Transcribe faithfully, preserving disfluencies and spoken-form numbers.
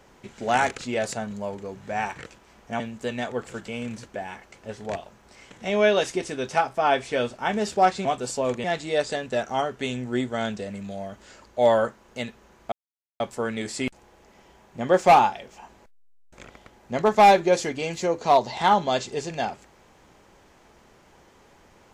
black G S N logo back, and the Network for Games back as well. Anyway, let's get to the top five shows I miss watching. I want the slogan on G S N that aren't being rerun anymore or in up for a new season. Number five. Number five goes to a game show called How Much Is Enough?